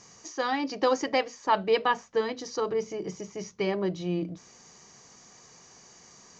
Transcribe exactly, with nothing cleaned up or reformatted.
Interessante. Então você deve saber bastante sobre esse esse sistema de